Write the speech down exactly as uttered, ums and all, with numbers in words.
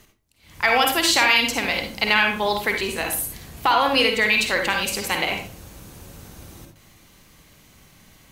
I once was shy and timid, and now I'm bold for Jesus. Follow me to Journey Church on Easter Sunday.